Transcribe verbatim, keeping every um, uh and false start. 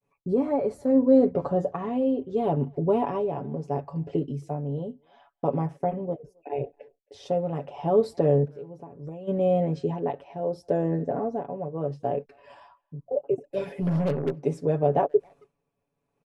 Yeah, it's so weird because I, yeah, where I am was like completely sunny, but my friend was like showing like hailstones. It was like raining and she had like hailstones, and I was like, oh my gosh, like, what is going on with this weather? That was